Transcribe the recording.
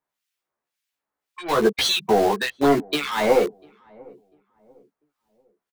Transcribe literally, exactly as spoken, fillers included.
Who are the people that went M I A?